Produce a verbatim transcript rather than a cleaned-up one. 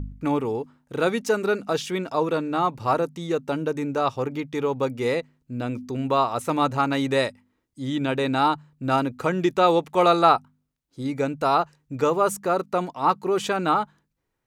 ನವ್ರು ರವಿಚಂದ್ರನ್ ಅಶ್ವಿನ್ ಅವ್ರನ್ನ ಭಾರತೀಯ ತಂಡದಿಂದ ಹೊರ್ಗಿಟ್ಟಿರೋ ಬಗ್ಗೆ ನಂಗ್ ತುಂಬಾ ಅಸಮಾಧಾನ ಇದೆ. ಈ ನಡೆನ ನಾನ್ ಖಂಡಿತ ಒಪ್ಕೊಳಲ್ಲ. ಹೀಗಂತ ಗವಾಸ್ಕರ್ ತಮ್ ಆಕ್ರೋಶನ